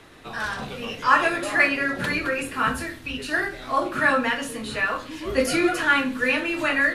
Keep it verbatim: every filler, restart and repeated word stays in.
Uh, the Auto Trader pre-race concert feature, Old Crow Medicine Show, the two-time Grammy winner